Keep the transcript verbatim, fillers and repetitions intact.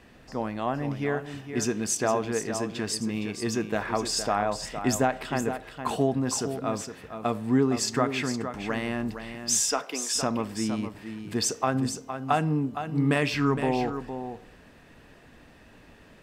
going on in here? Is it nostalgia? Is it just me? Is it the house style? Is that kind of coldness of, of, of really structuring a brand, sucking some of the, this un, unmeasurable